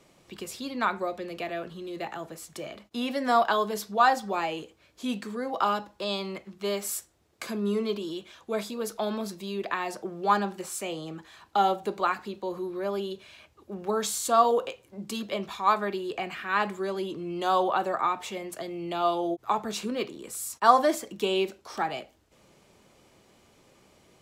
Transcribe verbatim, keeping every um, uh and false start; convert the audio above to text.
because he did not grow up in the ghetto and he knew that Elvis did. Even though Elvis was white, he grew up in this community where he was almost viewed as one of the same of the black people who really were so deep in poverty and had really no other options and no opportunities. Elvis gave credit.